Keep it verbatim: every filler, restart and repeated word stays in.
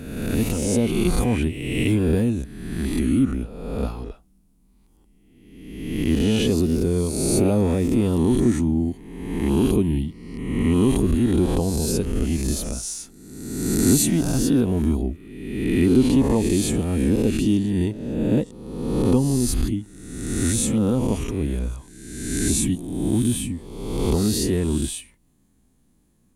C'est étranger, belle, terrible, barbe. Bien, chers auditeurs, cela aura été un autre jour, une autre nuit, une autre bride de temps dans cette bride d'espace. Je suis assis à mon bureau, les deux pieds plantés sur un vieux tapis élimé, mais dans mon esprit, je suis n'importe où ailleurs. Je suis au-dessus, dans le ciel au-dessus.